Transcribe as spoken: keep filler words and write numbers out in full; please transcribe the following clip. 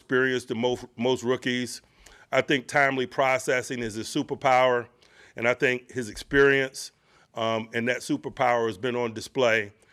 experienced than most, most rookies. I think timely processing is his superpower, and I think his experience um, and that superpower has been on display.